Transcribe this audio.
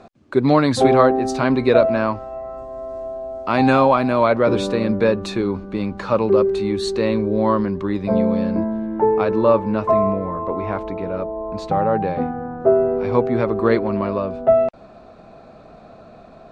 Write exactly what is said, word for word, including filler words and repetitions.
Good morning, sweetheart. It's time to get up now. I know, I know, I'd rather stay in bed too, being cuddled up to you, staying warm and breathing you in. I'd love nothing more, but we have to get up and start our day. I hope you have a great one, my love.